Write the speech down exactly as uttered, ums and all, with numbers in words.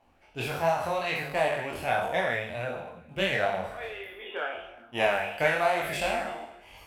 Dus we gaan gewoon even kijken hoe het gaat. Erwin, uh, ben je daar nog? Hey, Micha. Ja, kan je mij even verstaan?